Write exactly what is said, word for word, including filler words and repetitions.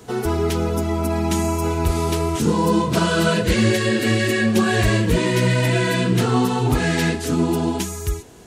Tubadili